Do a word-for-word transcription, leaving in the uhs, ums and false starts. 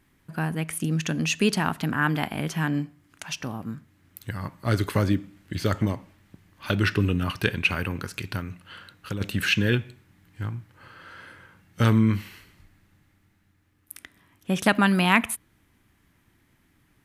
sechs, sieben Stunden später auf dem Arm der Eltern verstorben. Ja, also quasi, ich sag mal, halbe Stunde nach der Entscheidung. Das geht dann relativ schnell. Ja, ähm. ja ich glaube, man merkt,